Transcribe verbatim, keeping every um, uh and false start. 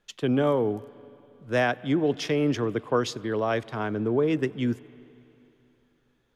to know that you will change over the course of your lifetime, and the way that you